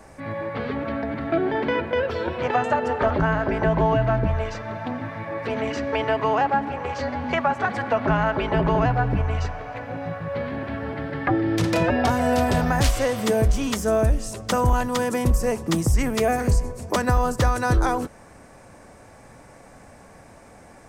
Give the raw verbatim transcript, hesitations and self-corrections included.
If I start to talk, me no go ever finish. Finish, me no go ever finish. If I start to talk, me no go ever finish. My Lord and my Savior Jesus, the one who been take me serious when I was down and out.